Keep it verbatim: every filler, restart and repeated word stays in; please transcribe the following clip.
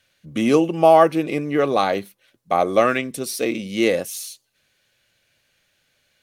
Build margin in your life by learning to say yes